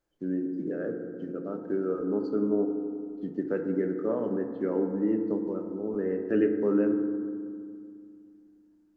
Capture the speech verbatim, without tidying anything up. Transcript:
fumer une cigarette, tu verras que euh, non seulement tu t'es fatigué le corps, mais tu as oublié temporairement les, les problèmes.